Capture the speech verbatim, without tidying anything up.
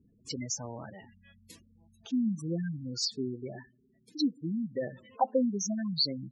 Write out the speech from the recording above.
nessa hora. quinze anos, filha, de vida, aprendizagem,